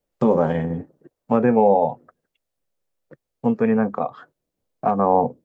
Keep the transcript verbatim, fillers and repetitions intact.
そうだね。まあでも、本当になんか、あの、